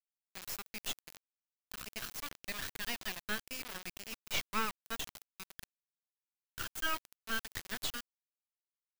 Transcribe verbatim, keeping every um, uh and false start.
פילוסופיים שמתייחסות במחקרים רלוונטיים המגיעים בשורה ארוכה של תחומים. הרצון כבר בתחילת שנות